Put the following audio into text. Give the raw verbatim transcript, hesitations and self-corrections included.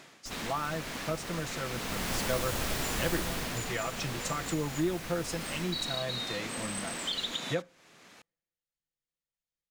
Live customer service from Discover. Everyone has the option to talk to a real person anytime, day or night. Yep.